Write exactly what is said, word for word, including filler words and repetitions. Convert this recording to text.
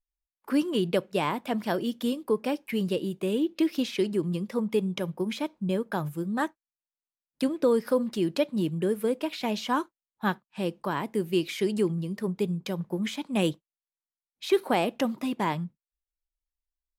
Khuyến nghị độc giả tham khảo ý kiến của các chuyên gia y tế trước khi sử dụng những thông tin trong cuốn sách nếu còn vướng mắc. Chúng tôi không chịu trách nhiệm đối với các sai sót hoặc hệ quả từ việc sử dụng những thông tin trong cuốn sách này. Sức khỏe trong tay bạn.